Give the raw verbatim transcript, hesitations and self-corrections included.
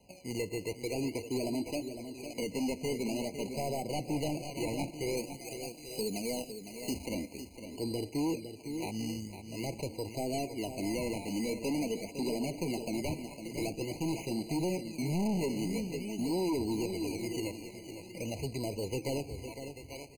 y les detectará y castiga la mancha, eh, tenga que ser de manera forzada, rápida y además que, que de manera diferente. Convertir a marchas forzadas la sanidad de la comunidad autónoma de Castilla-La Mancha en la sanidad en la que nos hemos sentido muy orgullosos, muy orgullosos de lo que hicimos en las últimas dos décadas.